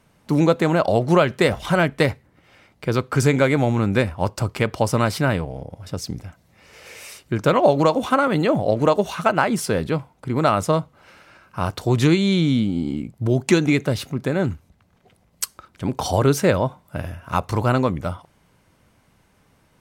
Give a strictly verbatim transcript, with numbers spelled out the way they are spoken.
누군가 때문에 억울할 때, 화날 때 계속 그 생각에 머무는데 어떻게 벗어나시나요? 하셨습니다. 일단은 억울하고 화나면요. 억울하고 화가 나 있어야죠. 그리고 나서 아 도저히 못 견디겠다 싶을 때는 좀 걸으세요. 네, 앞으로 가는 겁니다.